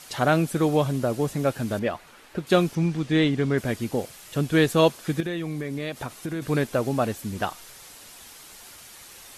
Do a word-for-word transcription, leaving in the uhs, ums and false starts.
자랑스러워한다고 생각한다며 특정 군부대의 이름을 밝히고 전투에서 그들의 용맹에 박수를 보냈다고 말했습니다.